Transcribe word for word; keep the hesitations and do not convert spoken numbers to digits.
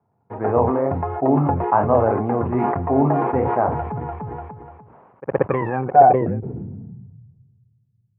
w punto another music punto d k. Presenta.